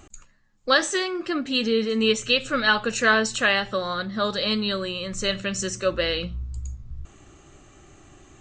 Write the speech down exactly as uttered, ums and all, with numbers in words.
Lessing competed in the Escape from Alcatraz triathlon held annually in San Francisco Bay.